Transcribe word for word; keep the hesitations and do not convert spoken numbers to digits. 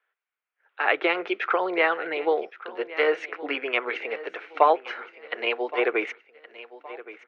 Uh, again, keep scrolling down, enable the disk, leaving everything at the default, enable database. Enable database.